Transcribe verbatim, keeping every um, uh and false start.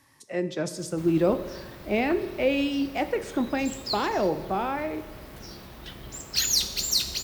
and Justice Alito, and a ethics complaint filed by